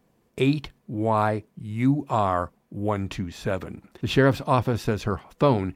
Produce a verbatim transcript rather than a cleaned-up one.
eight Y U R one two seven. The sheriff's office says her phone